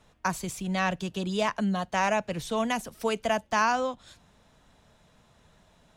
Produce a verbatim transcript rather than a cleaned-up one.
asesinar, que quería matar a personas, fue tratado